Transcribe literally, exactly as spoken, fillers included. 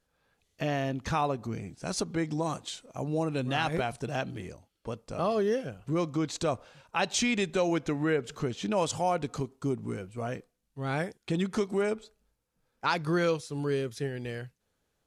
and collard greens. That's a big lunch. I wanted a nap right. after that meal. But uh, oh, yeah. Real good stuff. I cheated, though, with the ribs, Chris. You know it's hard to cook good ribs, right? Right. Can you cook ribs? I grill some ribs here and there.